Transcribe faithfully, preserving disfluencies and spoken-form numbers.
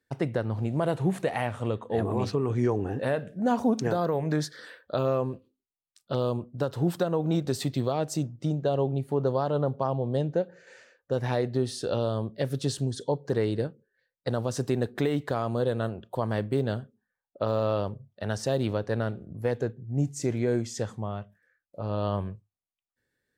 had ik dat nog niet. Maar dat hoefde eigenlijk ook ja, maar was niet. Was nog jong, hè? Uh, nou goed, ja. daarom. Dus um, um, dat hoeft dan ook niet. De situatie dient daar ook niet voor. Er waren een paar momenten dat hij dus um, eventjes moest optreden. En dan was het in de kleedkamer en dan kwam hij binnen. Uh, en dan zei hij wat. En dan werd het niet serieus, zeg maar. Um,